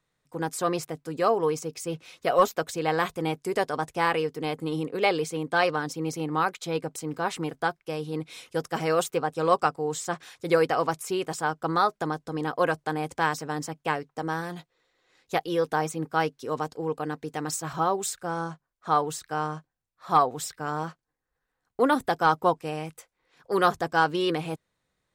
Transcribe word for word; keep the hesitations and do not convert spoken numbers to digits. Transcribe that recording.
Ikkunat somistettu jouluisiksi ja ostoksille lähteneet tytöt ovat kääriytyneet niihin ylellisiin taivaansinisiin Marc Jacobsin kashmir-takkeihin, jotka he ostivat jo lokakuussa ja joita ovat siitä saakka malttamattomina odottaneet pääsevänsä käyttämään. Ja iltaisin kaikki ovat ulkona pitämässä hauskaa, hauskaa, hauskaa. Unohtakaa kokeet, unohtakaa viime hetki.